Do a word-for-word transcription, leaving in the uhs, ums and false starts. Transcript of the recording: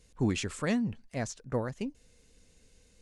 "Who is your friend?" asked Dorothy.